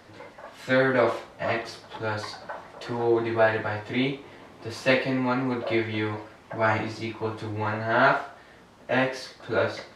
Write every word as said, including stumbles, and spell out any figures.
third of x plus two divided by three. The second one would give you y is equal to one half x plus